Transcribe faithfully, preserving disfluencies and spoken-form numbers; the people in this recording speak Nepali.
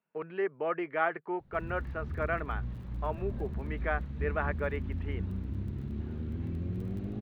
उनले बडीगार्डको कन्नड संस्करणमा अमुको भूमिका निर्वाह गरेकी थिइन्।